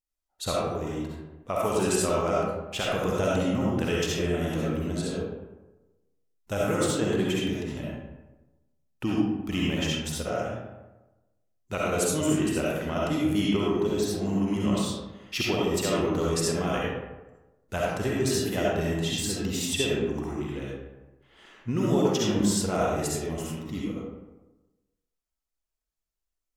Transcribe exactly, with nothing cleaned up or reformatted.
S-a pocăit, a fost restaurat și a căpătat din nou trecere înaintea lui Dumnezeu. Dar vreau să te întreb și pe tine. Tu primești mustrare? Dacă răspunsul este afirmativ, viitorul tău este unul luminos și potențialul tău este mare. Dar trebuie să fii atent și să discerni lucrurile. Nu orice mustrare este constructivă.